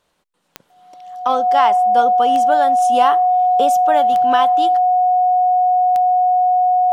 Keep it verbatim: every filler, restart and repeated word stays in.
El cas del País Valencià és paradigmàtic.